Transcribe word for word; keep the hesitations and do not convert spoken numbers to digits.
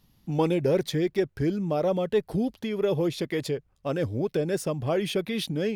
મને ડર છે કે ફિલ્મ મારા માટે ખૂબ તીવ્ર હોઈ શકે છે અને હું તેને સંભાળી શકીશ નહીં.